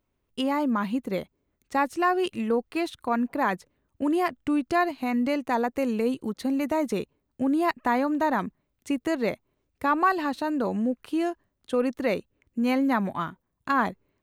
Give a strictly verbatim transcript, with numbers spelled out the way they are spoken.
ᱮᱭᱟᱭ ᱢᱟᱹᱦᱤᱛ ᱨᱮ ᱪᱟᱪᱟᱞᱟᱣᱤᱡ ᱞᱳᱠᱮᱥ ᱠᱚᱱᱚᱠᱨᱟᱡ ᱩᱱᱤᱭᱟᱜ ᱴᱩᱭᱴᱟᱨ ᱦᱮᱱᱰᱮᱞ ᱛᱟᱞᱟᱛᱮ ᱞᱟᱹᱭ ᱩᱪᱷᱟᱹᱱ ᱞᱮᱫᱟᱭ ᱡᱮ, ᱩᱱᱤᱭᱟᱜ ᱛᱟᱭᱚᱢ ᱫᱟᱨᱟᱢ ᱪᱤᱛᱟᱹᱨ ᱨᱮ ᱠᱟᱢᱟᱞ ᱦᱟᱥᱟᱱ ᱫᱚ ᱢᱩᱠᱷᱤᱭᱟᱹ ᱪᱚᱨᱤᱛ ᱨᱮᱭ ᱧᱮᱞᱧᱟᱢᱚᱜᱼᱟ ᱟᱨ